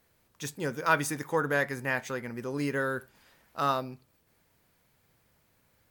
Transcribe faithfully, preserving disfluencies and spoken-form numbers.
just, you know, obviously the quarterback is naturally going to be the leader. Um,